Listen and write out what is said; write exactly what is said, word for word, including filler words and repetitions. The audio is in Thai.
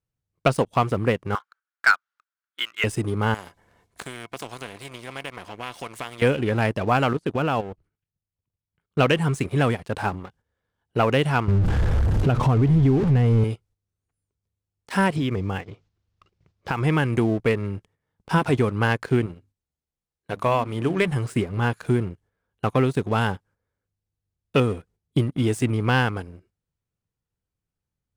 ประสบความสำเร็จเนาะกับ In-Ear Cinema คือประสบความสำเร็จในที่นี้ก็ไม่ได้หมายความว่าคนฟังเยอะหรืออะไรแต่ว่าเรารู้สึกว่าเราเราได้ทำสิ่งที่เราอยากจะทำอะเราได้ทำละครวิทยุในท่าทีใหม่ๆทำให้มันดูเป็นภาพยนตร์มากขึ้นแล้วก็มีลูกเล่นทางเสียงมากขึ้นเราก็รู้สึกว่าเออ In-Ear Cinema มัน